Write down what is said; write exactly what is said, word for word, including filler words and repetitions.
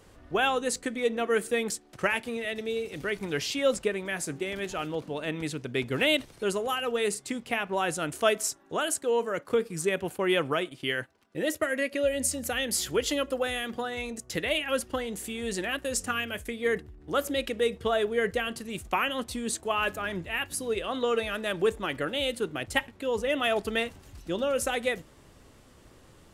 Well, this could be a number of things. Cracking an enemy and breaking their shields, getting massive damage on multiple enemies with the big grenade. There's a lot of ways to capitalize on fights. Let us go over a quick example for you right here. In this particular instance, I am switching up the way I'm playing. Today, I was playing Fuse, and at this time, I figured, let's make a big play. We are down to the final two squads. I'm absolutely unloading on them with my grenades, with my tacticals, and my ultimate. You'll notice I get